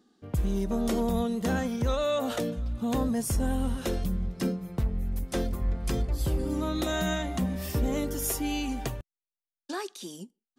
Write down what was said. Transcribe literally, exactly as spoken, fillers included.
입어온다 요 홈에서 You are my fantasy. Likey